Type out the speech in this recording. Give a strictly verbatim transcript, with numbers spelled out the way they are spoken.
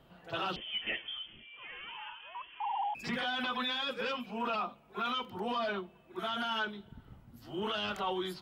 tikaenda kunyaya dzemvura kunana bhuruwayo kunanani mvura yakauyiswa